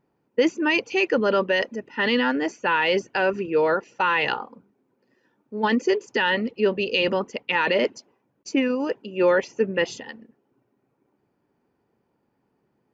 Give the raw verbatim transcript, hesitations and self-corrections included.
This might take a little bit depending on the size of your file. Once it's done, you'll be able to add it to your submission.